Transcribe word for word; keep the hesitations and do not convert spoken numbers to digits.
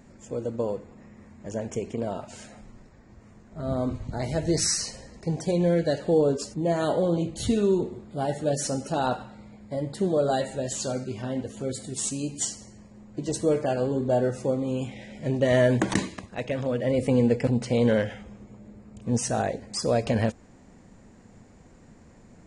for the boat as I'm taking off. Um, I have this container that holds now only two life vests on top, and two more life vests are behind the first two seats. It just worked out a little better for me, and then I can hold anything in the container inside, so I can have